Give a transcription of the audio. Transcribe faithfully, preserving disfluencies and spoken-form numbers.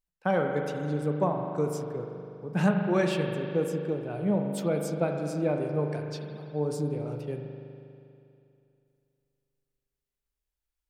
他有一个提议，就是说不然我们各自各的。我当然不会选择各自各的、啊，因为我们出来吃饭就是要联络感情嘛，或者是聊聊天。